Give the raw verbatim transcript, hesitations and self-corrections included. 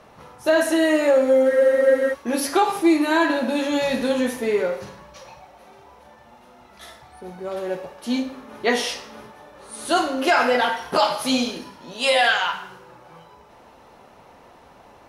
Ça c'est euh, le score final de jeu, de jeu fait. Euh. Sauvegarder la partie. Yesh. Sauvegarder la partie. Yeah.